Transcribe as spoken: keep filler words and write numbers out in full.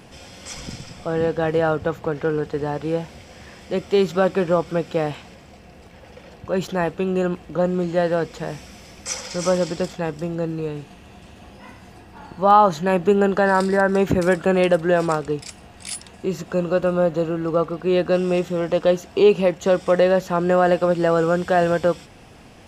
और ये गाड़ी आउट ऑफ कंट्रोल होते जा रही है। देखते हैं इस बार के ड्रॉप में क्या है। कोई स्नाइपिंग गन मिल जाए तो अच्छा है। मेरे पास अभी तक स्नाइपिंग गन नहीं आई। वाह, स्नाइपिंग गन का नाम लिया और मेरी favourite gun A W M आ गई। इस गन को तो मैं ज़रूर लूँगा क्योंकि ये गन मेरी फेवरेट है। गाइस एक हेडशॉट पड़ेगा, सामने वाले के पास लेवल वन का हेलमेट हो